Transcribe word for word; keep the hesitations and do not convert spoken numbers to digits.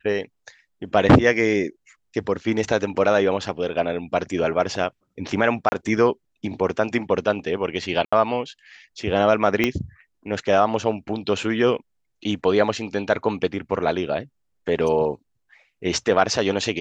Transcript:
Sí. Y parecía que, que por fin esta temporada íbamos a poder ganar un partido al Barça. Encima era un partido importante, importante, ¿eh? Porque si ganábamos, si ganaba el Madrid, nos quedábamos a un punto suyo y podíamos intentar competir por la Liga, ¿eh? Pero este Barça, yo no sé qué